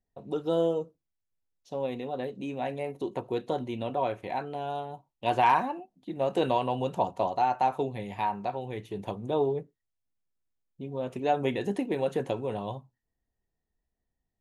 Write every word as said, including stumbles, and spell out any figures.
burger. Xong rồi nếu mà đấy đi mà anh em tụ tập cuối tuần thì nó đòi phải ăn ờ, gà rán, chứ nó từ nó nó muốn tỏ tỏ ta ta không hề Hàn, ta không hề truyền thống đâu ấy. Nhưng mà thực ra mình đã rất thích về món truyền thống của nó.